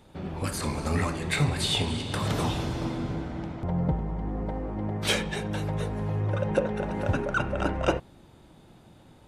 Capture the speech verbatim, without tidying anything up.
我怎么能让你这么轻易得到？